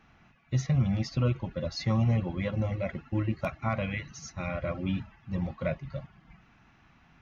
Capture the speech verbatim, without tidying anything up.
Es el Ministro de Cooperación en el Gobierno de la República Árabe Saharaui Democrática.